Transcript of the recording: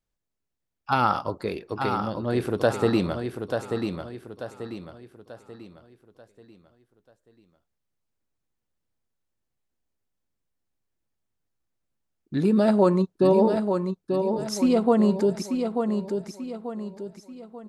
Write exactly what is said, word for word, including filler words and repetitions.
Ah, ok, ok, no, no disfrutaste Lima, no disfrutaste Lima, no disfrutaste Lima, no disfrutaste Lima, no disfrutaste Lima, no disfrutaste Lima. Lima es Lima es bonito, bonito, sí es bonito, sí es bonito, sí es bonito, sí es bonito.